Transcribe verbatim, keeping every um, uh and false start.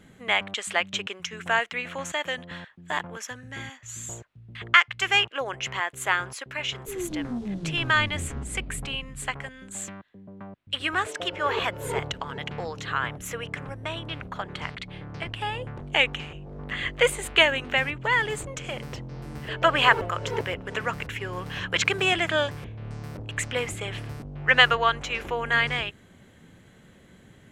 Neck just like chicken two five three four seven. That was a mess. Activate launchpad sound suppression system. T-minus sixteen seconds. You must keep your headset on at all times so we can remain in contact, okay? Okay. This is going very well, isn't it? But we haven't got to the bit with the rocket fuel, which can be a little explosive. Remember one two four nine eight?